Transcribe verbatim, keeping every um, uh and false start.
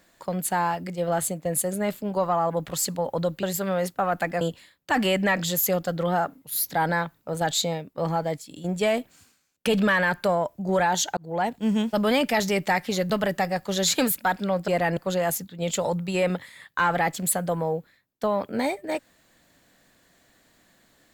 konca, kde vlastne ten sex nefungoval, alebo proste bol odopí, že som ho nespáva, tak, tak jednak, že si ho tá druhá strana začne hľadať inde, keď má na to guráž a gule. Mm-hmm. Lebo nie každý je taký, že dobre, tak akože žijem s partnerom, akože ja si tu niečo odbijem a vrátim sa domov. To ne, ne.